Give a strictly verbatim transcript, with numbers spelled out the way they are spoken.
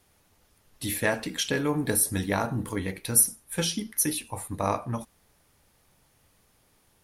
Die Fertigstellung des Milliardenprojektes verschiebt sich offenbar noch.